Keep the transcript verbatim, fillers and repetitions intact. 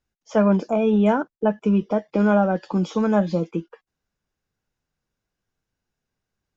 Segons E I A, l'activitat té un elevat consum energètic.